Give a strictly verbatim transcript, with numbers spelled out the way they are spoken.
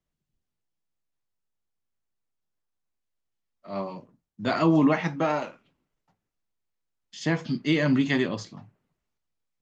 اه، ده اول واحد بقى شاف ايه امريكا دي اصلا.